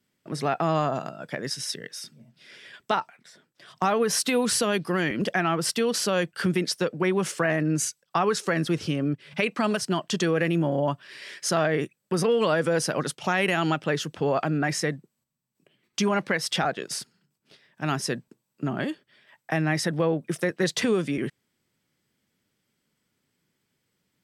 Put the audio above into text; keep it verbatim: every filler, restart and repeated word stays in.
I was like, oh, okay, this is serious. Yeah. But I was still so groomed and I was still so convinced that we were friends. I was friends with him. He'd promised not to do it anymore. So it was all over. So I'll just play down my police report and they said, do you want to press charges? And I said, no. And they said, well, if there, there's two of you.